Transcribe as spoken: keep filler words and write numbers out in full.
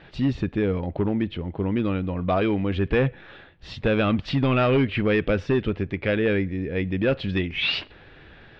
Si c'était euh, en Colombie, tu vois, en Colombie, dans le, dans le barrio où moi j'étais, si t'avais un petit dans la rue que tu voyais passer, et toi t'étais calé avec des, avec des bières, tu faisais chut.